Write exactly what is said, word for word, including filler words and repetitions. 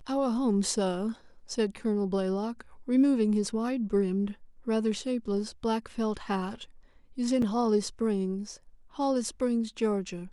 "Our home, sir," said Colonel Blaylock, removing his wide-brimmed, rather shapeless black felt hat, "is in Holly Springs, Holly Springs, Georgia."